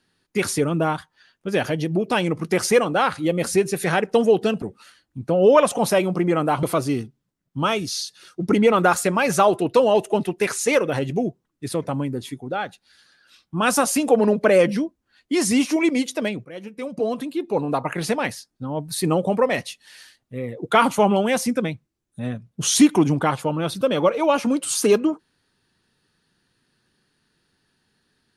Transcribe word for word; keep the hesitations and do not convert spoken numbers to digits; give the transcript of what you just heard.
terceiro andar. Pois é, a Red Bull está indo para o terceiro andar e a Mercedes e a Ferrari estão voltando para o... Então, ou elas conseguem um primeiro andar para fazer mais... O primeiro andar ser mais alto ou tão alto quanto o terceiro da Red Bull, esse é o tamanho da dificuldade, mas assim como num prédio, existe um limite também. O prédio tem um ponto em que, pô, não dá para crescer mais, não, senão compromete. É, o carro de Fórmula um é assim também. É, o ciclo de um carro de Fórmula um é assim também. Agora, eu acho muito cedo